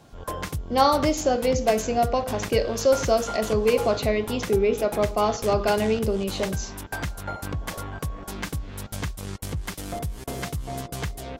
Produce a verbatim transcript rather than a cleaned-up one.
Now, this service by Singapore Casket also serves as a way for charities to raise their profiles while garnering donations.